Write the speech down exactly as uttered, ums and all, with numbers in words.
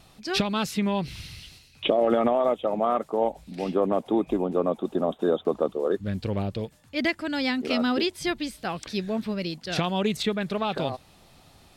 Ciao Massimo. Ciao Leonora, ciao Marco, buongiorno a tutti, buongiorno a tutti i nostri ascoltatori. Ben trovato. Ed ecco noi anche Grazie. Maurizio Pistocchi, buon pomeriggio. Ciao Maurizio, ben trovato. Ciao.